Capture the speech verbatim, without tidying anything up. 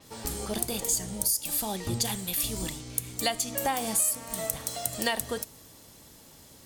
Corteccia, muschio, foglie, gemme, fiori. La città è assopita. Narcotici.